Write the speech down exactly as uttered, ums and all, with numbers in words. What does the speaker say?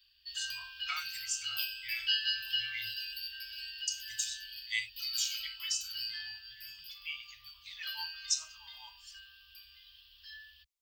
sono tanti ristoranti, eh, ovviamente, etnici, e questo è uno degli ultimi che devo dire ho pensato